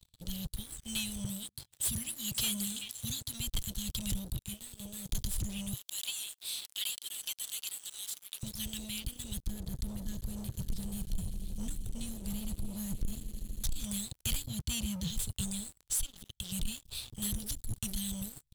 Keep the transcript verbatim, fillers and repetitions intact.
Dapo ni unot bũrũri wa Kenya ũratũmĩte athaki mĩrongo ĩnana na atatũ bũrũri-inĩ wa Paris arĩa marang'ethanagĩra na mabũrũri magana merĩ na matandatũ mĩthako-inĩ ĩtiganĩte. No nĩ ongereire kuuga atĩ Kenya ĩregwatĩire thahabu inya, silver igĩrĩ na rũthũku ithano